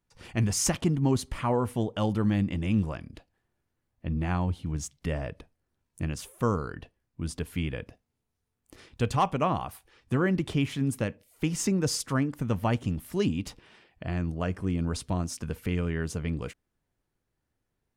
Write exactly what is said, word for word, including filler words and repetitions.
and the second most powerful ealdorman in England. And now he was dead, and his Fyrd was defeated. To top it off, there are indications that facing the strength of the Viking fleet, and likely in response to the failures of English